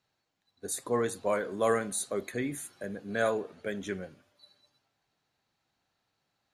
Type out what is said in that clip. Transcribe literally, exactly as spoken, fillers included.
The score is by Lawrence O'Keefe and Nell Benjamin.